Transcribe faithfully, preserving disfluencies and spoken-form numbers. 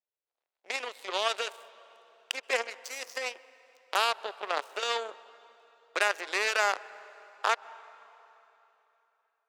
minuciosas que permitissem à população brasileira